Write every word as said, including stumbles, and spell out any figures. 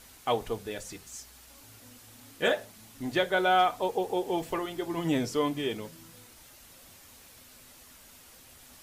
out of their seats. Eh? Njagala o o o following bulungi ensonga eno.